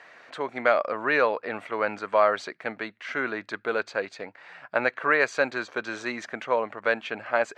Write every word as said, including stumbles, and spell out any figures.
Talking about a real influenza virus, it can be truly debilitating. And the Korea Centers for Disease Control and Prevention has